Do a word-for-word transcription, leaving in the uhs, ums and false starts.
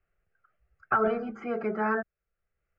Aurreiritziek eta